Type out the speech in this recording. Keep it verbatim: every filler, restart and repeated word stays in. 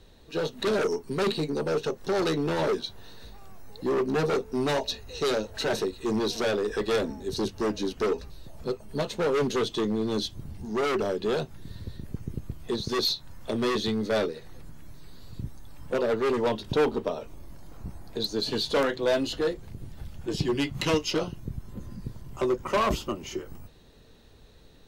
just go, making the most appalling noise. You would never not hear traffic in this valley again if this bridge is built. But much more interesting than this road idea is this amazing valley. What I really want to talk about is this historic landscape, this unique culture, and the craftsmanship